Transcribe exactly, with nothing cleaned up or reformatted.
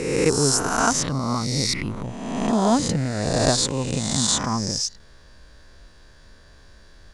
It was the custom among his people. He wanted to marry the best looking and strongest.